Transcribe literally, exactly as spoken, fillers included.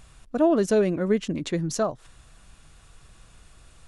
but all is owing originally to himself.